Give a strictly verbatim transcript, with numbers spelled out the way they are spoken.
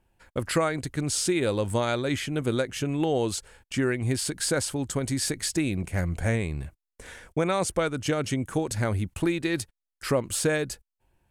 of trying to conceal a violation of election laws during his successful twenty sixteen campaign. When asked by the judge in court how he pleaded, Trump said,